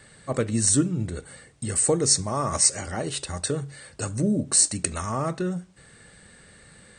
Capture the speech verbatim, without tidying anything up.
aber die Sünde ihr volles Maß erreicht hatte, da wuchs die Gnade